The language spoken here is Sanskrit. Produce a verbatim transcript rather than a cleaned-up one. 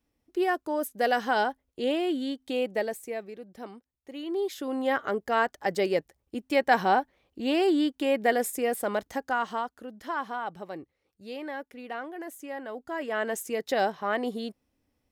ओलम्पियाकोस् दलः ए.ई.के. दलस्य विरुद्धं त्रीणि शून्य अङ्कात् अजयत् इत्यतः ए.ई.के. दलस्य समर्थकाः क्रुद्धाः अभवन्, येन क्रीडाङ्गणस्य नौकायानस्य च हानिः।